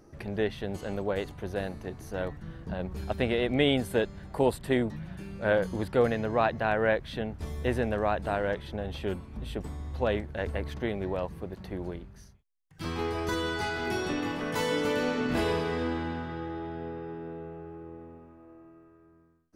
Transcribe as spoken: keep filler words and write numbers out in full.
conditions and the way it's presented. So um, I think it means that course two uh, was going in the right direction, is in the right direction, and should, should play extremely well for the two weeks.